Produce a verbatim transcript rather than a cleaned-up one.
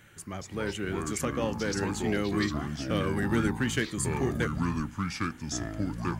It's my pleasure. It's just like all veterans, you know, we uh, we really appreciate the support that we really appreciate the support that